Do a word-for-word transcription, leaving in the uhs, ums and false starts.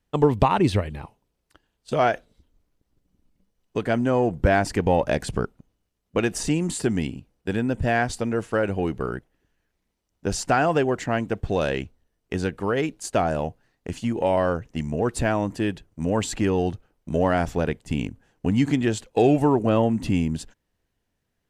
number of bodies right now. So I look, I'm no basketball expert, but it seems to me that in the past under Fred Hoiberg, the style they were trying to play is a great style if you are the more talented, more skilled, more athletic team. When you can just overwhelm teams.